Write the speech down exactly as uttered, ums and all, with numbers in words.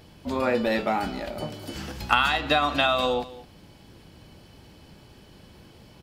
Boy, babe, Banyo. I don't know